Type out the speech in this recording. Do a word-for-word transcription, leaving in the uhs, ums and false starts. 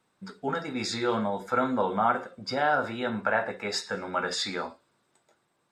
Una divisió en el front del nord ja havia emprat aquesta numeració.